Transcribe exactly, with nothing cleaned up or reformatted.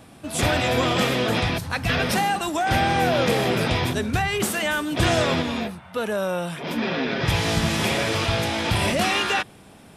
twenty-one, I gotta tell the world. They may say I'm dumb, but uh